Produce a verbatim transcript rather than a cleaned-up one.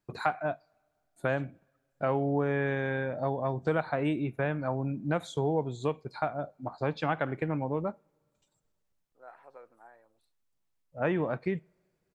وتحقق، فاهم؟ او او او طلع حقيقي، فاهم؟ او نفسه هو بالظبط اتحقق. ما حصلتش معاك قبل كده الموضوع ده؟ لا، حصلت معايا مثلا. ايوه اكيد.